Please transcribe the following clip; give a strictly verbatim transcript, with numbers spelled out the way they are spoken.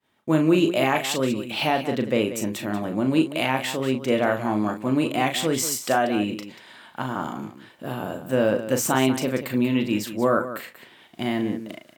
when we actually had the debates internally, when we actually did our homework, when we actually studied um, uh, the the scientific community's work and